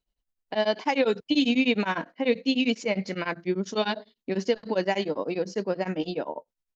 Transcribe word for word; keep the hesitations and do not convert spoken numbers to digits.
呃，它有地域吗？它有地域限制吗？比如说有些国家有，有些国家没有。